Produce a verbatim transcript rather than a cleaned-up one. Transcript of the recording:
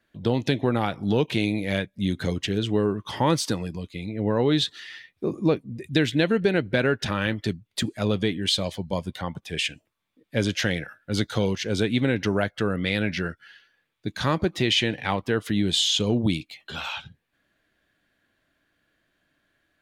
Don't think we're not looking at you coaches. We're constantly looking, and we're always, look, there's never been a better time to, to elevate yourself above the competition as a trainer, as a coach, as a, even a director, a manager. The competition out there for you is so weak. God.